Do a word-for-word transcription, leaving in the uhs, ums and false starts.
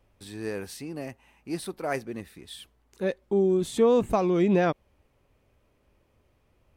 dizer assim, né? Isso traz benefício. É, o senhor falou aí, né?